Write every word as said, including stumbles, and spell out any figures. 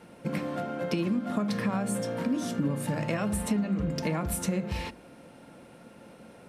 Dem Podcast nicht nur für Ärztinnen und Ärzte,